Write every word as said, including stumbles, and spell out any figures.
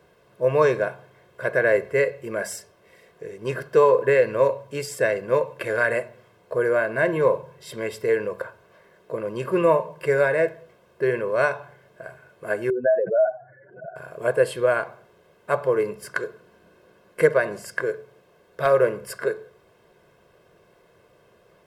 思いが語られています。肉と霊の一切の汚れ、これは何を示しているのか。この肉の汚れというのは、まあ、言うなれば、私はアポロにつく、ケパにつく、パウロにつく、